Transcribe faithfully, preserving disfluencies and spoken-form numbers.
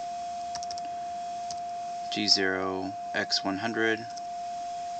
G zero X one hundred